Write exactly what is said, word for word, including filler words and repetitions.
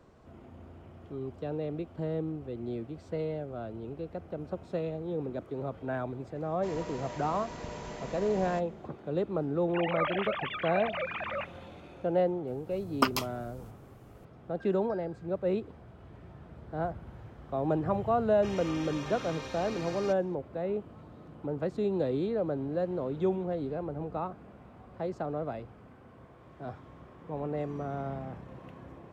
cho anh em biết thêm về nhiều chiếc xe và những cái cách chăm sóc xe. Nếu như mình gặp trường hợp nào mình sẽ nói những cái trường hợp đó. Và cái thứ hai, clip mình luôn luôn mang tính chất thực tế, cho nên những cái gì mà nó chưa đúng anh em xin góp ý đó. Còn mình không có lên, mình mình rất là thực tế, mình không có lên một cái mình phải suy nghĩ rồi mình lên nội dung hay gì đó, mình không có. Thấy sao nói vậy à. Mong anh em uh,